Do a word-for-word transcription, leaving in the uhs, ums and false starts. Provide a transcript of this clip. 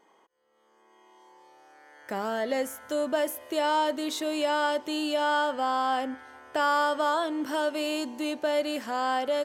कालस्तु बस्त्यादिषु याति यावान् तावान् भवेद्विपरिहारः